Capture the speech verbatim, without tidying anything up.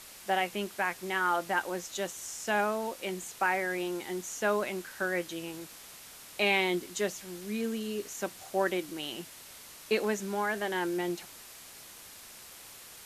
that I think back now that was just so inspiring and so encouraging and just really supported me. It was more than a mentor.